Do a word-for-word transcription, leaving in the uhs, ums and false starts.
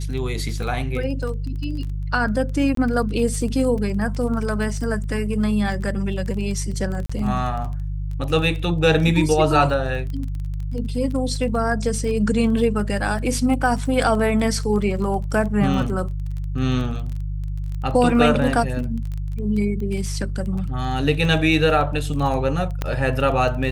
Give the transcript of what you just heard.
इसलिए वो एसी चलाएंगे। वही तो, क्योंकि आदत ही मतलब एसी की हो गई ना, तो मतलब ऐसा लगता है कि नहीं यार गर्मी लग रही है एसी चलाते हैं। हाँ, मतलब एक तो गर्मी भी दूसरी बहुत बात ज्यादा है। देखिए, दूसरी बात जैसे ग्रीनरी वगैरह, इसमें काफी अवेयरनेस हो रही है, लोग कर रहे हैं हम्म। मतलब। हम्म। अब तो कर गवर्नमेंट रहे भी हैं काफी खैर। initiative ले रही है इस चक्कर में। हाँ, लेकिन अभी इधर आपने सुना होगा ना, हैदराबाद में